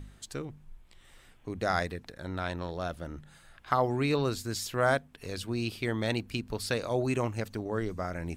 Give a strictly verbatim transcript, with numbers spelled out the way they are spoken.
too, who died at nine eleven. How real is this threat? As we hear many people say, oh, we don't have to worry about anything.